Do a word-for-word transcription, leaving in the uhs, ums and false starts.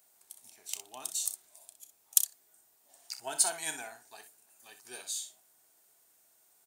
Okay, so once, once I'm in there, like, like this,